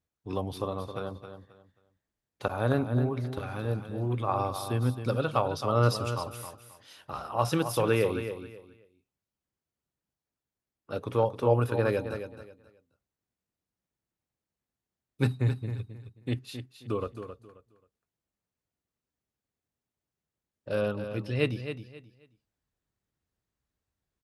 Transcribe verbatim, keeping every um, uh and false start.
اللهم صل على وسلم. تعال نقول تعال نقول عاصمة، لا بلاش عواصم، أنا نفسي مش هعرف. ع- عاصمة السعودية إيه؟ أنا كنت طول عمري فاكرها جدة. دورك. آه، المحيط الهادي.